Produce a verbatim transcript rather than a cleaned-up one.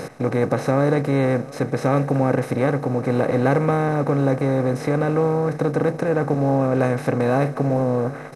lo que pasaba era que se empezaban como a resfriar, como que la, el arma con la que vencían a los extraterrestres era como las enfermedades como